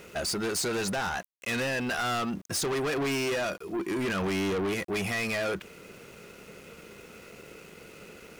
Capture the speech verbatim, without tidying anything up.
Uh, so, th- so there's that. And then, um, so we, we, we, uh, we you know, we, we, we hang out